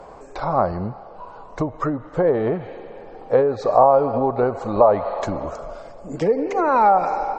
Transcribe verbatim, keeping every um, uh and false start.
time to prepare as I would have liked to.